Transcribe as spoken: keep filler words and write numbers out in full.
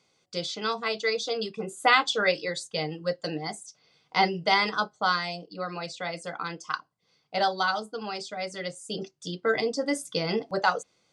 additional hydration, you can saturate your skin with the mist and then apply your moisturizer on top. It allows the moisturizer to sink deeper into the skin without